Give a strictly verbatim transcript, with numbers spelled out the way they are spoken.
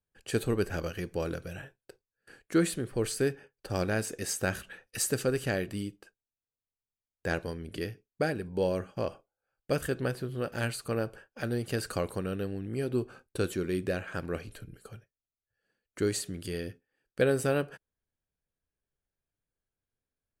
چطور به طبقه بالا برند. جویس میپرسه تا حالا از استخر استفاده کردید؟ دربان میگه بله بارها. بعد خدمتتون رو عرض کنم الان یکی از کارکنانمون میاد و تا جلوی در همراهیتون میکنه. جویس میگه به نظرم